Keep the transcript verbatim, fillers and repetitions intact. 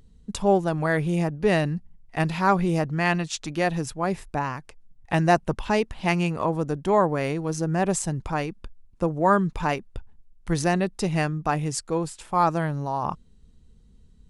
told them where he had been and how he had managed to get his wife back, and that the pipe hanging over the doorway was a medicine pipe, the worm pipe, presented to him by his ghost father-in-law.